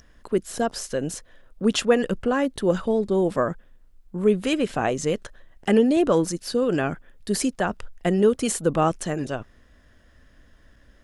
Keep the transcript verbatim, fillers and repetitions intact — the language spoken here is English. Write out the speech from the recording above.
liquid substance which, when applied to a holdover, revivifies it and enables its owner to sit up and notice the bartender.